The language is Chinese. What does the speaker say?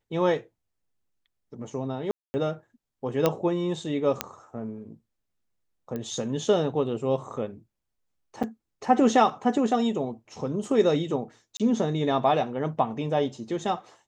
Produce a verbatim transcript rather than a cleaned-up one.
因为怎么说呢？因为我觉得，我觉得婚姻是一个很很神圣，或者说很，它它就像它就像一种纯粹的一种精神力量，把两个人绑定在一起，就像